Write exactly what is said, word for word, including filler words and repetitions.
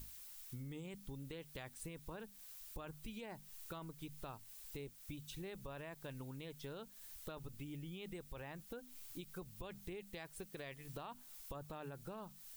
में तुं'दे टैक्सें पर परतियै कम्म कीता ते पिछले ब'रै कनूनें च तब्दीलियें दे परैंत्त इक बड्डे टैक्स क्रेडिट दा पता लग्गा।